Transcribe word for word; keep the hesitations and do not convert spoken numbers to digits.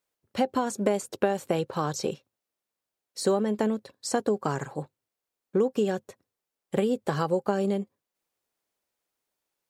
Peppa's Best Birthday Party. Suomentanut Satu Karhu. Lukijat Riitta Havukainen,